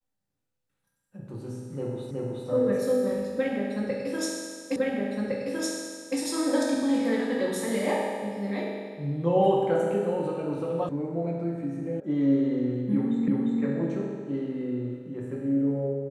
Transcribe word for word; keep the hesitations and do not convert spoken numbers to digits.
Entonces me, gus- me gusta Súper, eso. súper, súper interesante. Esos, súper interesante. Esos, esos son los tipos de géneros que te gusta leer en general. No, casi que no, o sea, me gustan más. Tuve un momento difícil en- y, y busqué, y busqué Mm, mucho y, y ese libro